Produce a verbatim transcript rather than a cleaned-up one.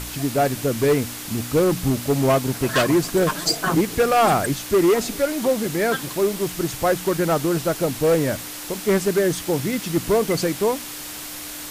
atividade também no campo como agropecuarista e pela experiência e pelo envolvimento. Foi um dos principais coordenadores da campanha. Como que recebeu esse convite? De pronto aceitou?